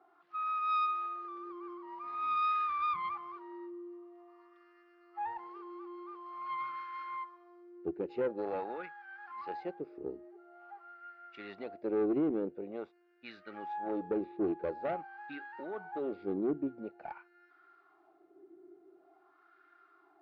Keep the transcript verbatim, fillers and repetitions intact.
Покачав головой, сосед ушел. Через некоторое время он принес из дому свой большой казан и отдал жене бедняка.